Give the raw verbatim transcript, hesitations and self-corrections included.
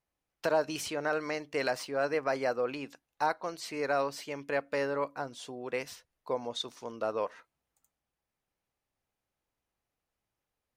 Tradicionalmente la ciudad de Valladolid ha considerado siempre a Pedro Ansúrez como su fundador.